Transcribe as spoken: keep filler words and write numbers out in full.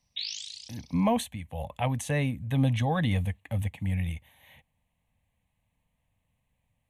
most people, I would say the majority of the of the community,